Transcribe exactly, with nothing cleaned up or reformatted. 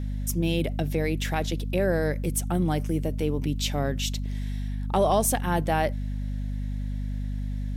made a very tragic error, it's unlikely that they will be charged. I'll also add that